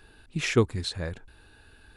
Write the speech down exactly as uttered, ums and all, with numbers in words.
He shook his head.